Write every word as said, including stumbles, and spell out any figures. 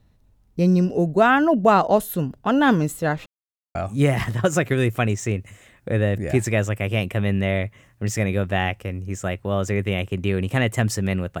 Yenyim oguano ba awesome. Ona misra. Yeah, that was like a really funny scene where the yeah. pizza guy's like, I can't come in there. I'm just going to go back. And he's like, well, is there anything I can do? And he kind of tempts him in with like